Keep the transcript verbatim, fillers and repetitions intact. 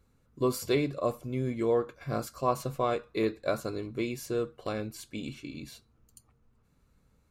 The state of New York has classified it as an invasive plant species.